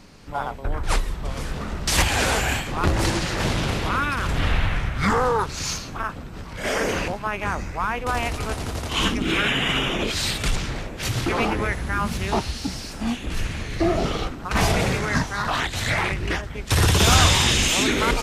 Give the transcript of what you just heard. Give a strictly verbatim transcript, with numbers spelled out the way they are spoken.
มามามา Oh my god, why do I have to put fucking You're making me wear a crown too? I'm not gonna make me wear a crown. No! Holy mama.